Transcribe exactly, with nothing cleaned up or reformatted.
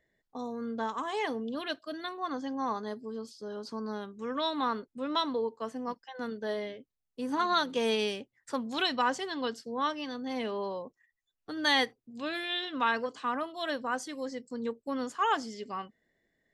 어 근데 아예 음료를 끊는 거는 생각 안 해 보셨어요? 저는 물로만 물만 먹을까 생각했는데 음. 이상하게 전 물을 마시는 걸 좋아하기는 해요. 근데 물 말고 다른 거를 마시고 싶은 욕구는 사라지지가 않.